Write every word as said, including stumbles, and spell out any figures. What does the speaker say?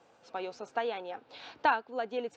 свое состояние. Так, владелец